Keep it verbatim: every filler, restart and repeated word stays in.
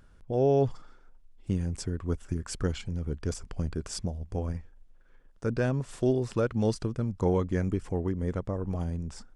"Oh," he answered with the expression of a disappointed small boy, "the damn fools let most of them go again before we made up our minds.